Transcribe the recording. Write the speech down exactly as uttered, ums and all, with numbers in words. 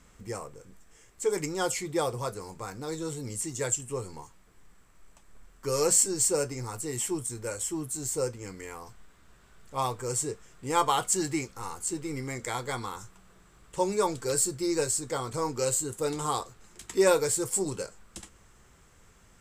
掉的。这个零要去掉的话怎么办？那个就是你自己要去做什么？格式设定哈，这里数值的数字设定有没有？啊，格式你要把它制定啊，制定里面给它干嘛？通用格式第一个是干嘛？通用格式分号，第二个是负的。